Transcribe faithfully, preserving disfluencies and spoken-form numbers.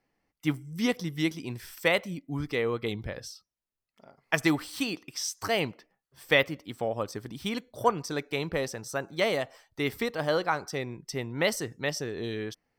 det er jo virkelig, virkelig en fattig udgave af Game Pass. Ja. Altså det er jo helt ekstremt fattigt i forhold til, fordi hele grunden til at Game Pass er interessant, ja ja, det er fedt at have adgang til en, til en masse, masse øh,